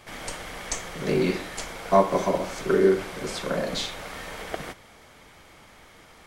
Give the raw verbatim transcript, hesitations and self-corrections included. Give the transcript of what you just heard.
the alcohol through this wrench.